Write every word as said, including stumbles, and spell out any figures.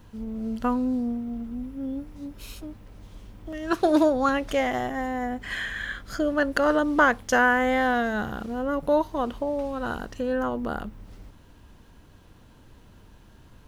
ต้องไม่รู้ว่าแกคือมันก็ลำบากใจอ่ะแล้วเราก็ขอโทษอ่ะที่เราแบบ